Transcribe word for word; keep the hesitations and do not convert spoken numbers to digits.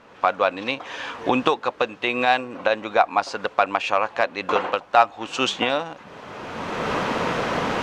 paduan ini untuk kepentingan dan juga masa depan masyarakat di Don Pertang, khususnya